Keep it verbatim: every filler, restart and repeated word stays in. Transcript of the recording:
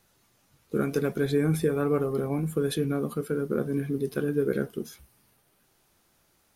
Durante la presidencia de Álvaro Obregón fue designado jefe de operaciones militares de Veracruz.